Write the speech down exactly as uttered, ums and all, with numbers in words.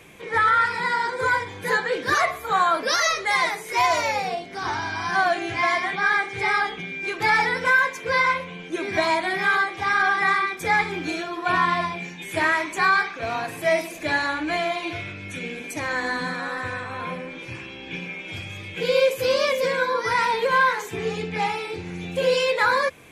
To be good for goodness sake. Oh, you better not doubt, you better not cry, you better not doubt, I'm telling you why. Santa Claus is coming to town. He sees you when you're sleeping. He knows